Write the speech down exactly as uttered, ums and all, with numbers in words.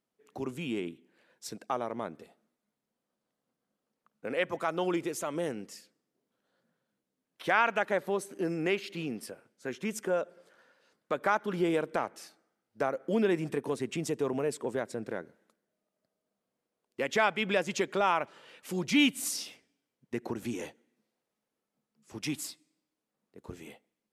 curviei sunt alarmante. În epoca Noului Testament, chiar dacă ai fost în neștiință, să știți că păcatul e iertat, dar unele dintre consecințe te urmăresc o viață întreagă. De aceea Biblia zice clar, fugiți de curvie. Fugiți de curvie.